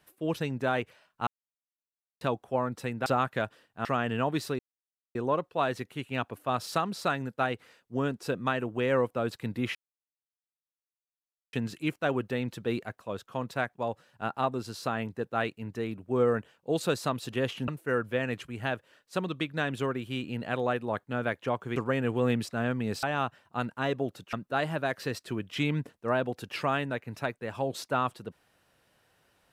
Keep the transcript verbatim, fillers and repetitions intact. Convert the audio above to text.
fourteen-day uh, hotel quarantine. Osaka uh, train, and obviously a lot of players are kicking up a fuss. Some saying that they weren't uh, made aware of those conditions if they were deemed to be a close contact, while uh, others are saying that they indeed were. And also some suggestions, unfair advantage. We have some of the big names already here in Adelaide, like Novak Djokovic, Serena Williams, Naomi Osaka. They are unable to, um, they have access to a gym, they're able to train, they can take their whole staff to the